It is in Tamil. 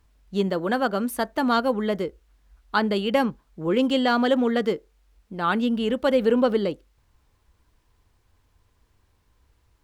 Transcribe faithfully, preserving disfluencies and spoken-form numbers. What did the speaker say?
இந்த உணவகம் சத்தமாக உள்ளது, அந்த இடம் ஒழுங்கில்லாமலும் உள்ளது. நான் இங்கு இருப்பதை விரும்பவில்லை.